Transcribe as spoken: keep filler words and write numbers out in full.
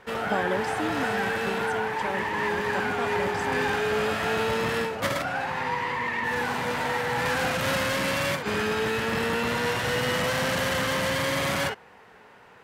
何老師問現正在感覺老師。